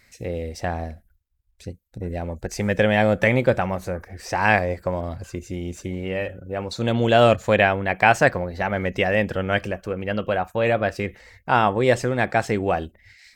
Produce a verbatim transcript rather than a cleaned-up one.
Sí, ya, sí, digamos, sin meterme en algo técnico, estamos, eh, ya es como, si, si, si, eh, digamos, un emulador fuera una casa, es como que ya me metí adentro, no es que la estuve mirando por afuera para decir, ah, voy a hacer una casa igual.